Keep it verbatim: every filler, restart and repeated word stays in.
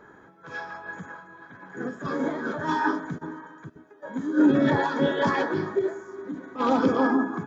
You never liked this before.